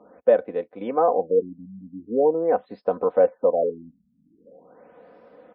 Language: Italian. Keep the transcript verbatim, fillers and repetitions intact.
esperti del clima, ovvero di divisioni, assistant professor al